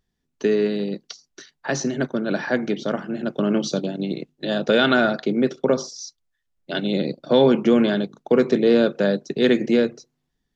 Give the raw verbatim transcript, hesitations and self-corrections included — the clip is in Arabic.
ت- حاسس ان احنا كنا لحق بصراحه ان احنا كنا نوصل يعني, يعني ضيعنا كميه فرص. يعني هو الجون يعني الكرة اللي هي بتاعت ايريك ديت،